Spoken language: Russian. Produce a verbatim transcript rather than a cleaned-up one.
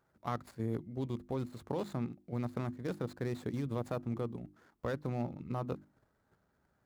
акции будут пользоваться спросом у иностранных инвесторов, скорее всего, и в двадцатом году. Поэтому надо